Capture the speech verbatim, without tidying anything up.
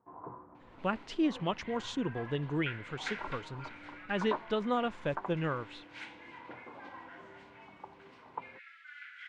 Black tea is much more suitable than green for sick persons, as it does not affect the nerves.